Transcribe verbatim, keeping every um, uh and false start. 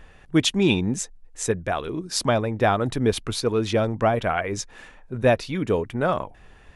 "Which means," said Baloo, smiling down into Miss Priscilla's young bright eyes, "that you don't know."